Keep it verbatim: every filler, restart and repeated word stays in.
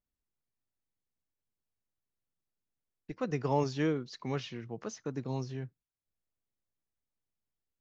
C'est quoi des grands yeux? Parce que moi, je, je vois pas c'est quoi des grands yeux.